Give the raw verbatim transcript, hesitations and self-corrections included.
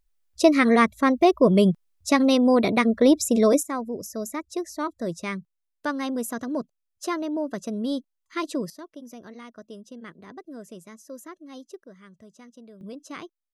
Trên hàng loạt fanpage của mình, trang Nemo đã đăng clip xin lỗi sau vụ xô xát trước shop thời trang. Vào ngày mười sáu tháng một, trang Nemo và Trần My, hai chủ shop kinh doanh online có tiếng trên mạng đã bất ngờ xảy ra xô xát ngay trước cửa hàng thời trang trên đường Nguyễn Trãi.